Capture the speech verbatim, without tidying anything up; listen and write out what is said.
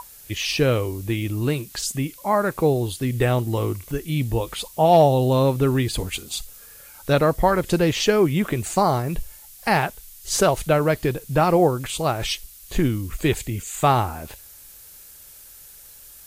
The show, the links, the articles, the downloads, the ebooks, all of the resources that are part of today's show you can find at selfdirected.org slash 255.